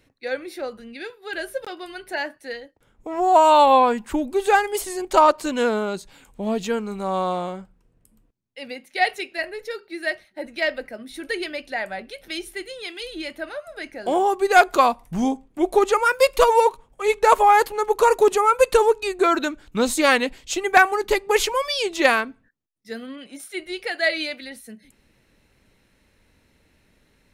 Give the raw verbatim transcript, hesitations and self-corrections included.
Görmüş olduğun gibi burası babamın tahtı. Vay, çok güzelmiş sizin tahtınız. Vay canına. Evet, gerçekten de çok güzel. Hadi gel bakalım, şurada yemekler var. Git ve istediğin yemeği ye, tamam mı bakalım? Aa, bir dakika. Bu bu kocaman bir tavuk. İlk defa hayatımda bu kadar kocaman bir tavuk gördüm. Nasıl yani? Şimdi ben bunu tek başıma mı yiyeceğim? Canının istediği kadar yiyebilirsin.